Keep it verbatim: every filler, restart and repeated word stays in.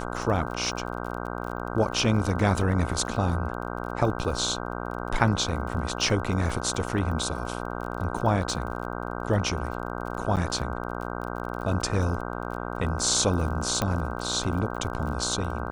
crouched, watching the gathering of his clan, helpless, panting from his choking efforts to free himself, and quieting, gradually quieting, until, in sullen silence, he looked upon the scene.